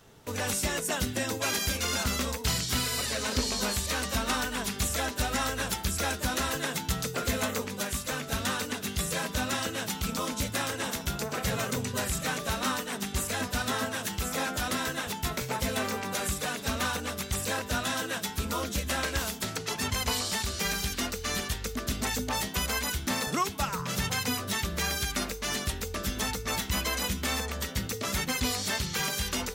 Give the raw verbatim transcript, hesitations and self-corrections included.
Gracias al teu alquilado, perquè la rumba és catalana, és catalana, és catalana, perquè la rumba és catalana, és catalana i molt gitana, perquè la rumba és catalana, és catalana, és catalana, perquè la rumba és catalana, és catalana i molt gitana. Rumba!